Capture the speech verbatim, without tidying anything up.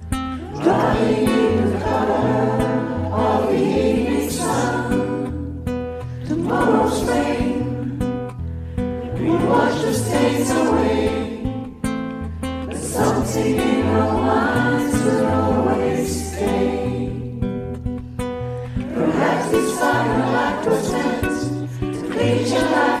Driving in the color of the evening sun, tomorrow's rain, we watch the stains away, but something in our minds will always stay. Perhaps this final act was meant to clean your life.